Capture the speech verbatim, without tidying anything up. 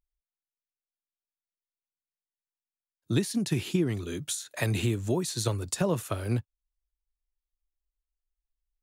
Listen to hearing loops and hear voices on the telephone